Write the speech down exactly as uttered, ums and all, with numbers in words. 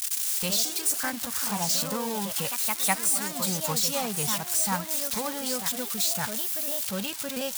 弟子術監督から指導を受け、ひゃくさんじゅうごしあいでひゃくさん盗塁を記録したトリプル A